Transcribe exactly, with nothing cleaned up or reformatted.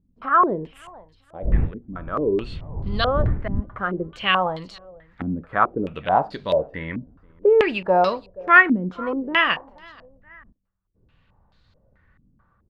Talents. I can lick my nose. Not that kind of talent. I'm the captain of the basketball team. There you go. Try mentioning that.